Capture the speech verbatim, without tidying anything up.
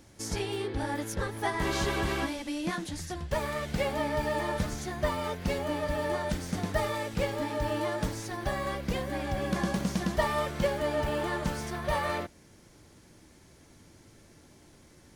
Steam, but it's my fashion. Maybe I'm just a bad girl. Just a bad girl. Just a bad girl. Maybe I'm just a bad girl. Maybe I'm just a bad girl. Maybe I'm just a bad